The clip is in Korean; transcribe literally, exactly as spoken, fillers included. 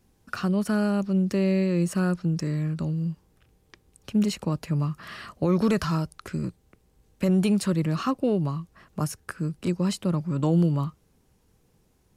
간호사분들, 의사분들 너무 힘드실 것 같아요. 막 얼굴에 다 그 밴딩 처리를 하고 막 마스크 끼고 하시더라고요. 너무 막